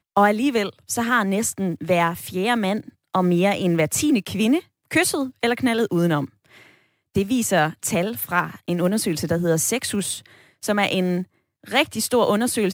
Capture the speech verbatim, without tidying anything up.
Og alligevel så har næsten hver fjerde mand og mere end hver tiende kvinde kysset eller knaldet udenom. Det viser tal fra en undersøgelse, der hedder Sexus, som er en rigtig stor undersøgelse